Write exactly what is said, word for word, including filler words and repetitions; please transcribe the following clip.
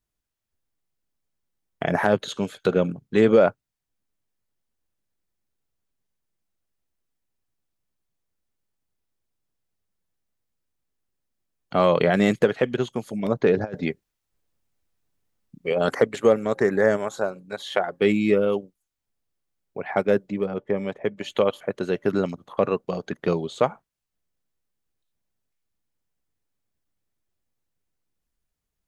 يعني حابب تسكن في التجمع ليه بقى؟ اه يعني انت بتحب تسكن في المناطق الهاديه، يعني ما تحبش بقى المناطق اللي هي مثلا ناس شعبيه و- والحاجات دي بقى كده، ما تحبش تقعد في حته زي كده لما تتخرج بقى وتتجوز، صح؟